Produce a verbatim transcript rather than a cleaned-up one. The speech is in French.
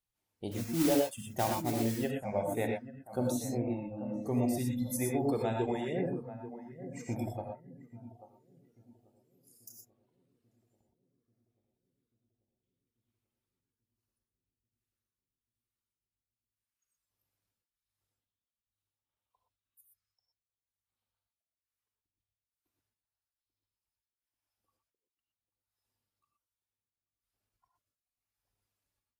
Et du coup, là, tu es en train de me dire qu'on va faire comme si on commençait de zéro comme Adam et Ève. Je comprends pas.